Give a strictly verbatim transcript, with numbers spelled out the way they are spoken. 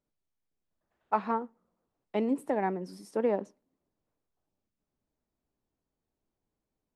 Ajá, en Instagram, en sus historias.